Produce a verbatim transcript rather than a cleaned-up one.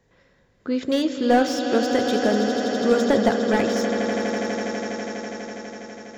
Gwyneth loves roasted chicken, roasted duck rice.